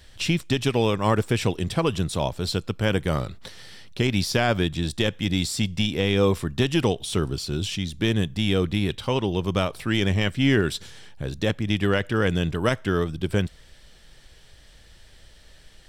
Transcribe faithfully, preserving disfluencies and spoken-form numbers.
Chief Digital and Artificial Intelligence Office at the Pentagon. Katie Savage is Deputy C D A O for Digital Services. She's been at D O D a total of about three and a half years as Deputy Director and then Director of the Defense